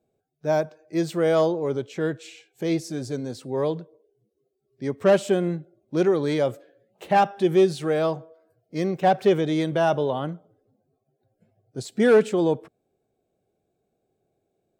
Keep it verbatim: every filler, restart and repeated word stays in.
that Israel or the church faces in this world. The oppression, literally, of captive Israel in captivity in Babylon. The spiritual oppression